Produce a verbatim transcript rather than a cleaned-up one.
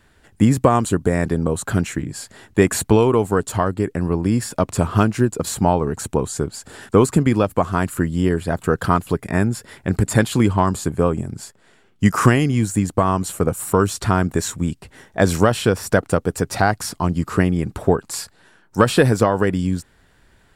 These bombs are banned in most countries. They explode over a target and release up to hundreds of smaller explosives. Those can be left behind for years after a conflict ends and potentially harm civilians. Ukraine used these bombs for the first time this week as Russia stepped up its attacks on Ukrainian ports. Russia has already used